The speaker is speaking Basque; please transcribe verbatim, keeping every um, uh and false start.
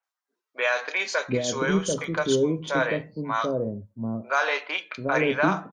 Beatriz Akizu Eusko Ikaskuntzaren Magaletik ari da